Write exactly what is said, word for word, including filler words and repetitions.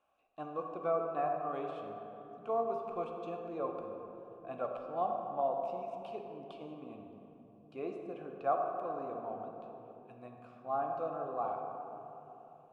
and looked about in admiration. The door was pushed gently open, and a plump Maltese kitten came in, gazed at her doubtfully a moment, and then climbed on her lap.